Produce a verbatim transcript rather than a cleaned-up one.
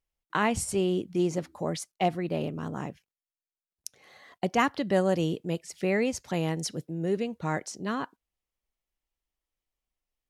I see these, of course, every day in my life. Adaptability makes various plans with moving parts not